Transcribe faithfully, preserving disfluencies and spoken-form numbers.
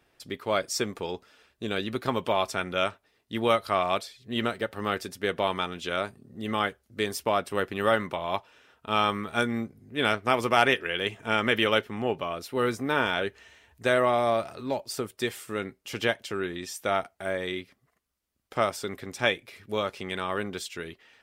to be quite simple. You know, you become a bartender, you work hard, you might get promoted to be a bar manager, you might be inspired to open your own bar, um, and, you know, that was about it, really. Uh, maybe you'll open more bars. Whereas now, there are lots of different trajectories that a person can take working in our industry.